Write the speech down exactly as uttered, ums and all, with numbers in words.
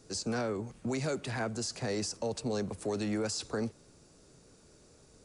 No, we hope to have this case ultimately before the U S Supreme Court.